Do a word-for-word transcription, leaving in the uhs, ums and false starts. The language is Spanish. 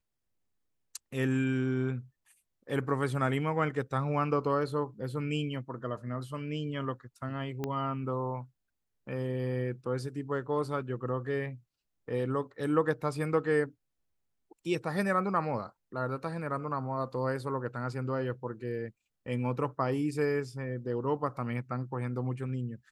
el, el profesionalismo con el que están jugando todos esos, esos niños, porque al final son niños los que están ahí jugando, eh, todo ese tipo de cosas, yo creo que es lo, es lo que está haciendo que, y está generando una moda, la verdad está generando una moda todo eso, lo que están haciendo ellos, porque en otros países eh, de Europa también están cogiendo muchos niños.